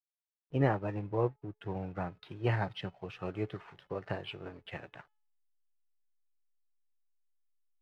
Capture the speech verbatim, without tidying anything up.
این اولین بار بود تو عمرم که یه همچین خوشحالی تو فوتبال تجربه می‌کردم.